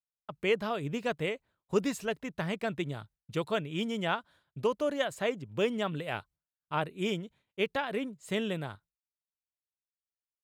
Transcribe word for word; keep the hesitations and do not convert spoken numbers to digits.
ᱯᱮ ᱫᱷᱟᱣ ᱤᱫᱤ ᱠᱟᱛᱮ ᱦᱩᱫᱤᱥ ᱞᱟᱹᱠᱛᱤ ᱛᱟᱦᱮᱸ ᱠᱟᱱ ᱛᱤᱧᱟᱹ ᱡᱚᱠᱷᱚᱱ ᱤᱧ ᱤᱧᱟᱹᱜ ᱫᱚᱛᱚ ᱨᱮᱭᱟᱜ ᱥᱟᱭᱤᱡ ᱵᱟᱹᱧ ᱧᱟᱢ ᱞᱮᱜᱼᱟ ᱟᱨ ᱤᱧ ᱮᱴᱟᱜ ᱨᱤᱧ ᱥᱮᱱ ᱞᱮᱱᱟ ᱾